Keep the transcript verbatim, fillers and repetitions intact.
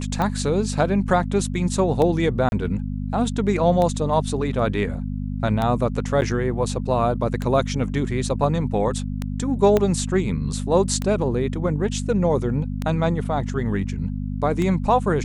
taxes had in practice been so wholly abandoned as to be almost an obsolete idea, and now that the Treasury was supplied by the collection of duties upon imports, two golden streams flowed steadily to enrich the northern and manufacturing region by the impoverished